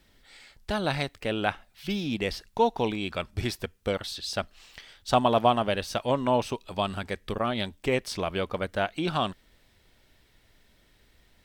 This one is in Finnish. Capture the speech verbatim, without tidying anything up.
Tällä hetkellä viides koko liigan pistepörssissä. Samalla vanavedessä on noussut vanha kettu Ryan Getzlaf, joka vetää ihan